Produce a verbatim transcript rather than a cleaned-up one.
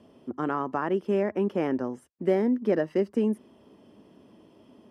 on all body care and candles. Then get a fifteen